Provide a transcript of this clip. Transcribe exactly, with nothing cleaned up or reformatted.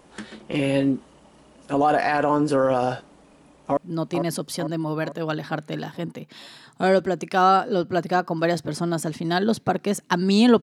and a lot of add-ons or uh, no tienes opción de moverte o alejarte de la gente. Ahora lo platicaba, lo platicaba con varias personas. Al final los parques, a mí en lo